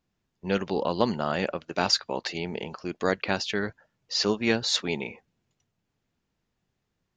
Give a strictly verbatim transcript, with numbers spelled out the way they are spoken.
Notable alumni of the basketball team include broadcaster Sylvia Sweeney.